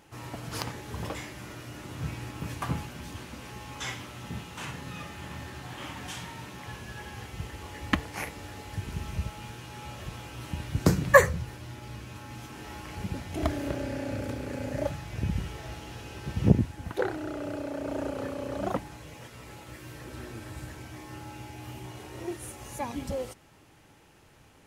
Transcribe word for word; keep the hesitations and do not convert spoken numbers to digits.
Sandwich.